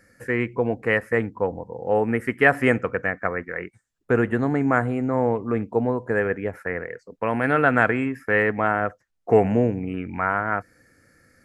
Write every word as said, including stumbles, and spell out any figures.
Sí, como que sea incómodo, o ni siquiera siento que tenga cabello ahí, pero yo no me imagino lo incómodo que debería ser eso. Por lo menos la nariz es más común y más